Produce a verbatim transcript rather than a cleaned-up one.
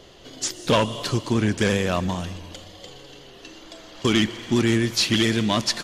স্তব্ধ করে দেয় আমায় ফরিদপুরের ঝিলের মাঝখানে